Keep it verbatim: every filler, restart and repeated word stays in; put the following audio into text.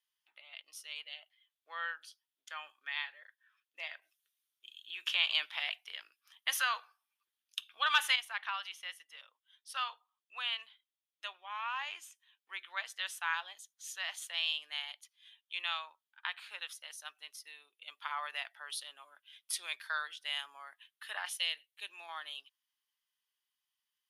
that and say that words don't matter, that you can't impact them. And so what am I saying psychology says to do? So when the wise regrets their silence, saying that, you know, I could have said something to empower that person or to encourage them, or could I said good morning,